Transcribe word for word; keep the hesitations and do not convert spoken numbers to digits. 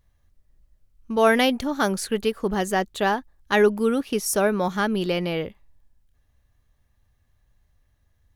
বৰ্ণাঢ্য সাংস্কৃতিক শোভাযাত্ৰা আৰু গুৰু শিষ্যৰ মহামিলেনেৰ